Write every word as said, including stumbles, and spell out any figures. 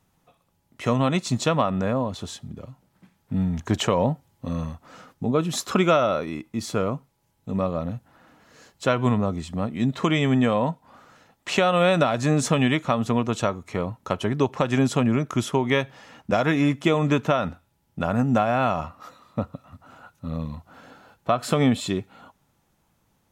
변환이 진짜 많네요. 썼습니다. 음, 그렇죠. 어, 뭔가 좀 스토리가 이, 있어요. 음악 안에. 짧은 음악이지만. 윤토리님은요. 피아노의 낮은 선율이 감성을 더 자극해요. 갑자기 높아지는 선율은 그 속에 나를 일깨우는 듯한 나는 나야. 어, 박성임 씨.